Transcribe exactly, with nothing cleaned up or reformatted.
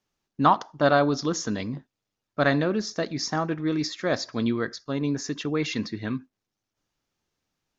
Not that I was listening, but I noticed that you sounded really stressed when you were explaining the situation to him.